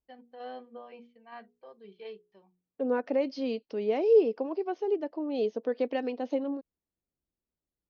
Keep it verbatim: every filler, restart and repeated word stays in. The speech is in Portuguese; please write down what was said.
tentando ensinar de todo jeito. Eu não acredito. E aí, como que você lida com isso? Porque pra mim tá sendo mui